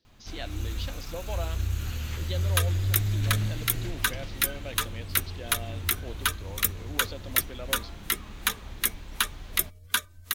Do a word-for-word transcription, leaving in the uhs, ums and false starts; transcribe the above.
speciell känsla av vara general, kapten eller plutonchef för en verksamhet som ska få ett uppdrag, oavsett om man spelar rollspel.